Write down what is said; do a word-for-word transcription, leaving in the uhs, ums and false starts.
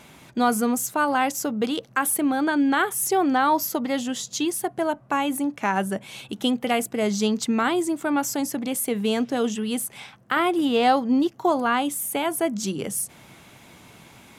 Nós vamos falar sobre a Semana Nacional sobre a Justiça pela Paz em Casa. E quem traz para a gente mais informações sobre esse evento é o juiz Ariel Nicolai César Dias.